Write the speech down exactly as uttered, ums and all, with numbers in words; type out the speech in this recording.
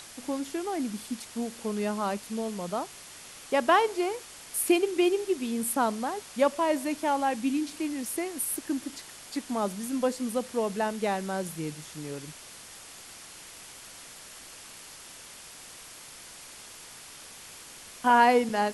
konuşuyorum hani bir hiç bu konuya hakim olmadan. Ya bence senin benim gibi insanlar yapay zekalar bilinçlenirse sıkıntı çık- çıkmaz. Bizim başımıza problem gelmez diye düşünüyorum. Aynen.